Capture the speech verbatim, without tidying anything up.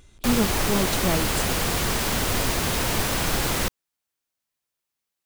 You are quite right.